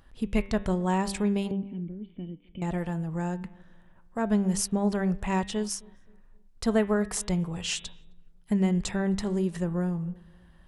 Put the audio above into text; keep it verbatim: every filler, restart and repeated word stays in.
He picked up the last remaining embers that had scattered on the rug, rubbing the smoldering patches till they were extinguished, and then turned to leave the room.